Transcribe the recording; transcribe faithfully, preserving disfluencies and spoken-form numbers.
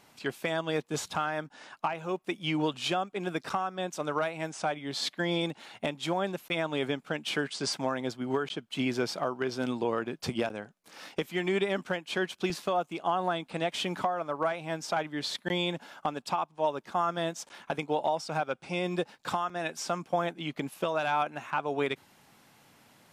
to your family at this time. I hope that you will jump into the comments on the right-hand side of your screen and join the family of Imprint Church this morning as we worship Jesus, our risen Lord, together. If you're new to Imprint Church, please fill out the online connection card on the right-hand side of your screen on the top of all the comments. I think we'll also have a pinned comment at some point that you can fill that out and have a way to